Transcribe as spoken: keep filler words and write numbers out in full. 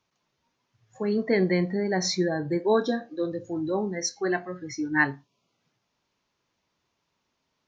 Fue intendente de la ciudad de Goya, donde fundó una escuela profesional.